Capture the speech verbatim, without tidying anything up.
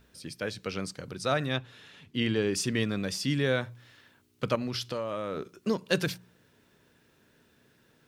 Есть типа женское обрезание или семейное насилие, потому что, ну, это...